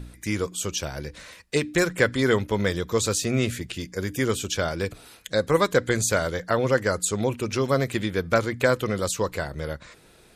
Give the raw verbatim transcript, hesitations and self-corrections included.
ritiro sociale. E per capire un po' meglio cosa significhi ritiro sociale, eh, provate a pensare a un ragazzo molto giovane che vive barricato nella sua camera.